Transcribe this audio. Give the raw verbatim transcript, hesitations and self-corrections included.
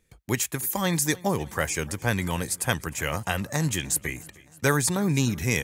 which defines the oil pressure depending on its temperature and engine speed. There is no need here